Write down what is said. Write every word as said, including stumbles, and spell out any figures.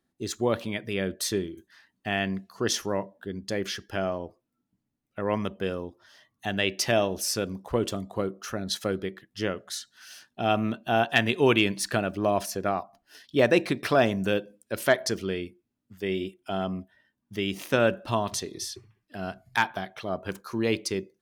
is working at the O two, and Chris Rock and Dave Chappelle are on the bill, and they tell some quote-unquote transphobic jokes. Um, uh, and the audience kind of laughs it up. Yeah, they could claim that effectively the um, the third parties uh, at that club have created